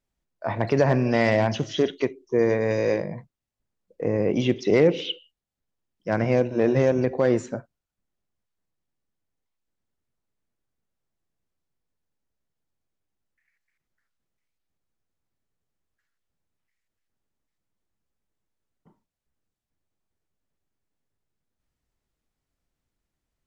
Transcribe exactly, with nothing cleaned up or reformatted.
احنا كده هن... هنشوف شركة ايجيبت اير، يعني هي اللي هي اللي كويسة.